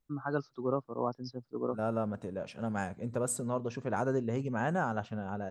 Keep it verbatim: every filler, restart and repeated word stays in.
اهم حاجه الفوتوغرافر، اوعى تنسى الفوتوغرافر. لا لا ما تقلقش، انا معاك. انت بس النهارده شوف العدد اللي هيجي معانا علشان على